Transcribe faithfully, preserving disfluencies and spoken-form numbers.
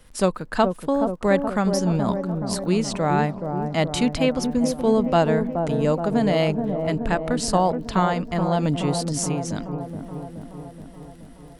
Soak a cupful of breadcrumbs and milk, squeeze dry, add two tablespoons of butter, the yolk of an egg, and pepper, salt, thyme, and lemon juice to season.